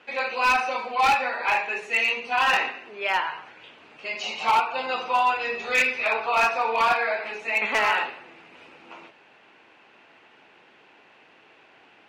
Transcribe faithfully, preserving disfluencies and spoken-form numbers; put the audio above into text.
a glass of water at the same time. Yeah. Can she talk on the phone and drink a glass of water at the same time?